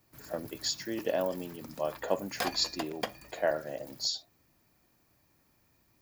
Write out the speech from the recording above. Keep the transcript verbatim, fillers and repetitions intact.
from extruded aluminium by Coventry Steel Caravans.